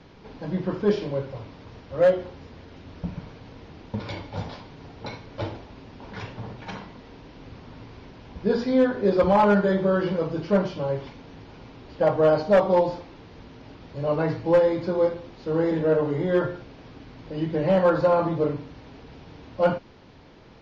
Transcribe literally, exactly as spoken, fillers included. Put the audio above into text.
and be proficient with them. All right? This here is a modern day version of the trench knife. It's got brass knuckles, you know, nice blade to it, serrated right over here. And you can hammer a zombie, but